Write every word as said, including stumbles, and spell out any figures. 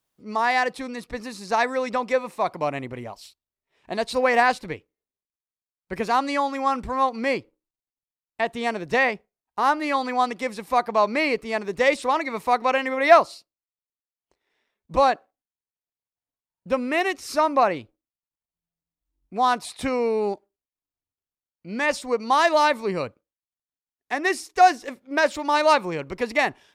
my attitude in this business is I really don't give a fuck about anybody else. And that's the way it has to be. Because I'm the only one promoting me at the end of the day. I'm the only one that gives a fuck about me at the end of the day, so I don't give a fuck about anybody else. But the minute somebody wants to mess with my livelihood, and this does mess with my livelihood, because again,